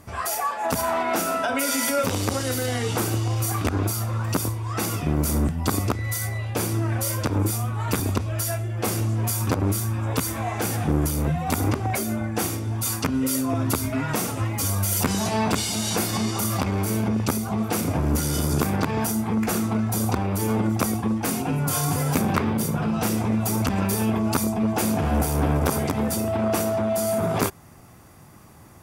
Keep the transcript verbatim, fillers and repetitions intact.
That means you do it before you're married.